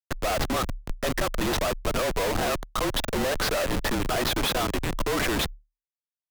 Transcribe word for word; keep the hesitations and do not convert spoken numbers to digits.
last month, and companies like Lenovo have coaxed Alexa into nicer-sounding enclosures